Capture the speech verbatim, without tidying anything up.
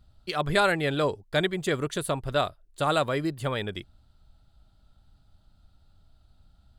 ఈ అభయారణ్యంలో కనిపించే వృక్ష సంపద చాలా వైవిధ్యమైనది.